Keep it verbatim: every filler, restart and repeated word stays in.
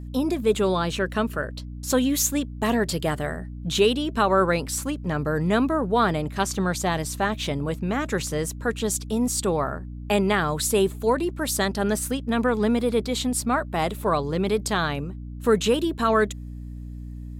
Individualize your comfort so you sleep better together. J D Power ranks Sleep Number number one in customer satisfaction with mattresses purchased in-store. And now save forty percent on the Sleep Number limited edition smart bed for a limited time. For J D Power